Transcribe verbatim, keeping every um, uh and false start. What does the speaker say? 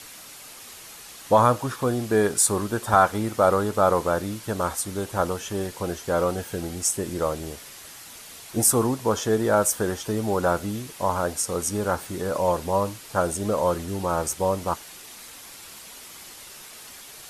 با هم گوش کنیم به سرود تغییر برای برابری که محصول تلاش کنشگران فمینیست ایرانیه. این سرود با شعری از فرشته مولوی، آهنگسازی رفیع آرمان، تنظیم آریو مرزبان و